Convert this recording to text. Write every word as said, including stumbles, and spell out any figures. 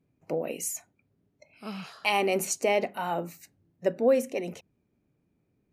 boys. Oh. And instead of the boys getting